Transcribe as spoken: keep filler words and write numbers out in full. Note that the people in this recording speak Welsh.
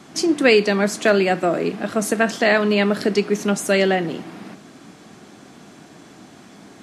Ti'n dweud am Awstralia ddoe, achos efallai awn ni am ychydig wythnosau eleni?